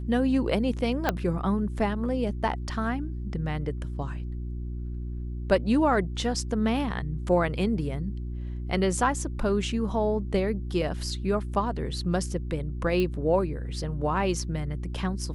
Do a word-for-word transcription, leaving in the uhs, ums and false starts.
"Know you anything of your own family at that time?" demanded the white. "But you are just the man for an Indian, and as I suppose you hold their gifts, your fathers must have been brave warriors and wise men at the council